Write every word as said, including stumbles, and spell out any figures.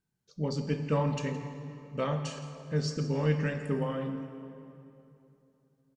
It was a bit daunting, but as the boy drank the wine,